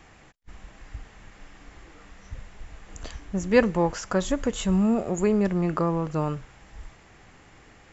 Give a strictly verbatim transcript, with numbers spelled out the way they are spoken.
sberbox скажи почему вымер мегалодон